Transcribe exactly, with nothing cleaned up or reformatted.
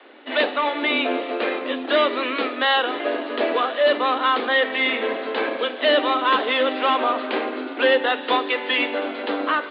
It's on me, it doesn't matter, wherever I may be. Whenever I hear a drummer play that funky beat, I